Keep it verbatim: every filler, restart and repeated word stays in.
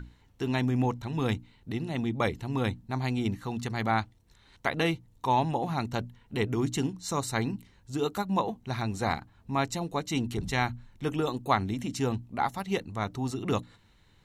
từ ngày mười một tháng mười đến ngày mười bảy tháng mười năm hai nghìn không trăm hai mươi ba. Tại đây có mẫu hàng thật để đối chứng so sánh giữa các mẫu là hàng giả mà trong quá trình kiểm tra, lực lượng quản lý thị trường đã phát hiện và thu giữ được.